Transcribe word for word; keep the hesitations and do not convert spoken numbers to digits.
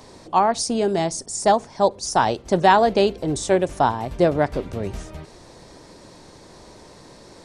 R C M S self-help site to validate and certify their record brief.